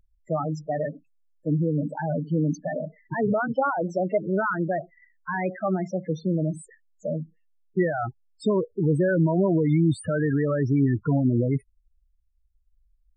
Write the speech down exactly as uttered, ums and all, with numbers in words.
dogs better than humans. I like humans better. I love dogs, don't get me wrong, but I call myself a humanist. So yeah. So was there a moment where you started realizing you're going away